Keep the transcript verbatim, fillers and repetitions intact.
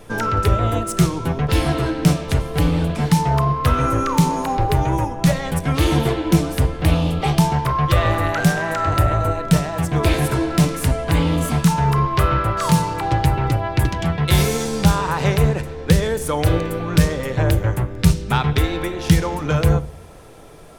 Only her, my baby, she don't love